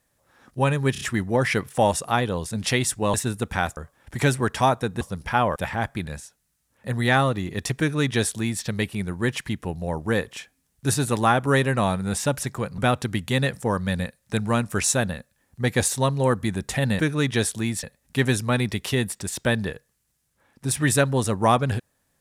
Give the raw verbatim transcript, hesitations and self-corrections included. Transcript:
one in which we worship false idols and chase wealth. This is the path, because we're taught that this will empower the happiness. In reality, it typically just leads to making the rich people more rich. This is elaborated on in the subsequent. About to begin it for a minute, then run for Senate. Make a slumlord be the tenant. Typically just leads it. Give his money to kids to spend it. This resembles a Robin Hood.